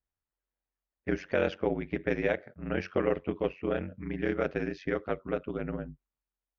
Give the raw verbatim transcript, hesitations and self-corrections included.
Euskarazko Wikipediak noizko lortuko zuen milioi bat edizio kalkulatu genuen.